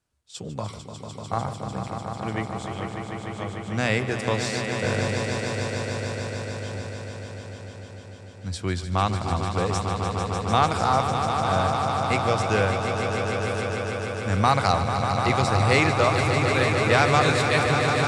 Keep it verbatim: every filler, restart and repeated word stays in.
Zondag. Ah, de winkels. Nee, dit was... Uh... Nee, sorry, is het maandagavond geweest. Maandagavond. Uh, ik was de... Nee, maandagavond. Ik was de hele dag... Ja, maar het is echt...